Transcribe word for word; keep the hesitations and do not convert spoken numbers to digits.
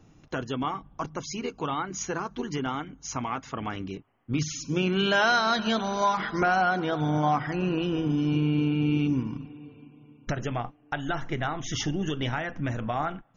तर्जमा और तफसीर कुरान सिरातुल जिनान समाअत फरमाएंगे। बिस्मिल्लाहिर्रहमानिर्रहीम। तर्जमा, अल्लाह के नाम से शुरू जो निहायत मेहरबान